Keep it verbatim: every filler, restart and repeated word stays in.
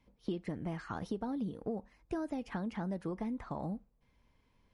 已准备好一包礼物，吊在长长的竹竿头。